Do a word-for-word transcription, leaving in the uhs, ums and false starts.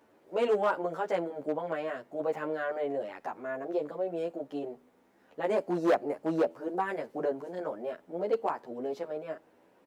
ไม่รู้อะมึงเข้าใจมุมกูบ้างไหมอะกูไปทำงานเหนื่อยอะกลับมาน้ำเย็นก็ไม่มีให้กูกินแล้วเนี่ยกูเหยียบเนี่ยกูเหยียบพื้นบ้านเนี่ยกูเดินพื้นถนนเนี่ยมึงไม่ได้กวาดถูเลยใช่ไหมเนี่ย